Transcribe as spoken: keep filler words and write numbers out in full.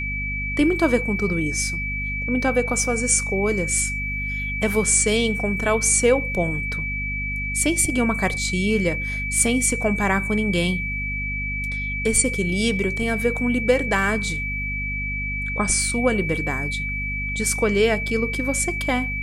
Tem muito a ver com tudo isso. Tem muito a ver com as suas escolhas. É você encontrar o seu ponto, sem seguir uma cartilha, sem se comparar com ninguém. Esse equilíbrio tem a ver com liberdade, com a sua liberdade, de escolher aquilo que você quer.